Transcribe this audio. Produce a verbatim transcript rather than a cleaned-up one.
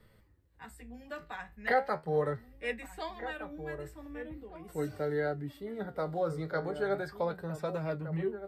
a segunda parte, né? Catapora. Edição número um, edição número dois. Foi, tá ali a bichinha, já tá boazinha. Acabou de chegar da escola cansada, já dormiu.